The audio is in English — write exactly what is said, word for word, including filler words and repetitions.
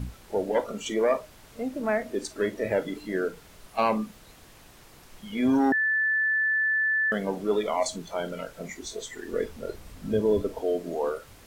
Well, welcome, Sheila. Thank you, Mark. It's great to have you here. Um, you during a really awesome time in our country's history, right in the middle of the Cold War.